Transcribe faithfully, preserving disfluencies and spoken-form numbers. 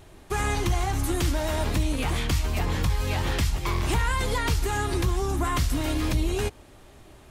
Right, left to me. Yeah, yeah, yeah. I like the moon rock with me.